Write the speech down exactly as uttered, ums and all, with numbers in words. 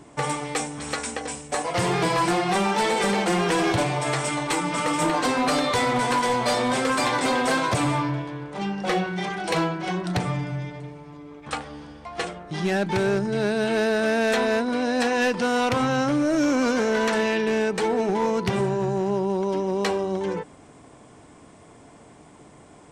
يا بدر البدور